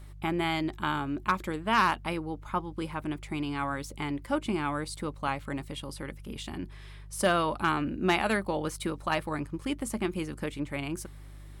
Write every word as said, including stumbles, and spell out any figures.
And then um, after that, I will probably have enough training hours and coaching hours to apply for an official certification. So um, my other goal was to apply for and complete the second phase of coaching training. So